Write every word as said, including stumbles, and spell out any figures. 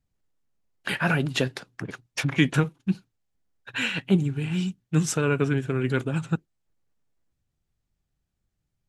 Ah no, è di Jet. C'è scritto. Anyway, non so da cosa mi sono ricordato.